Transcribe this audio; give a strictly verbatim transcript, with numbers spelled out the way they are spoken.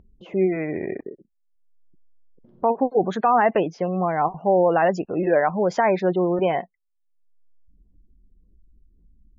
去，包括我不是刚来北京嘛，然后来了几个月，然后我下意识的就有点